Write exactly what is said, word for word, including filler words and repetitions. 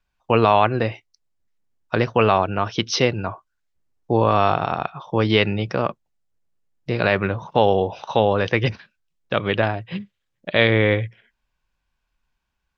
ครัวร้อนเลยเขาเรียกครัวร้อนเนาะคิทเช่นเนาะครัวครัวเย็นนี่ก็เรียกอะไรไม่รู้โคโคอะไรสักอย่างจำไม่ได้เออ